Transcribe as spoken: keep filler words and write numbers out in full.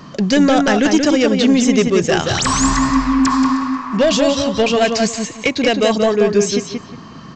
Demain, à l'auditorium du Musée des Beaux-Arts. Bonjour, bonjour à tous. Et tout d'abord dans le dossier.